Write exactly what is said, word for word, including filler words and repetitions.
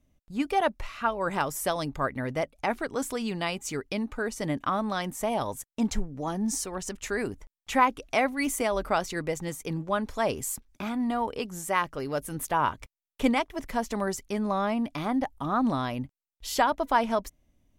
You get a powerhouse selling partner that effortlessly unites your in-person and online sales into one source of truth. Track every sale across your business in one place and know exactly what's in stock. Connect with customers in line and online. Shopify helps